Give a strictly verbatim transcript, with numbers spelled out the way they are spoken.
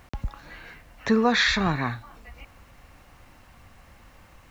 ты лошара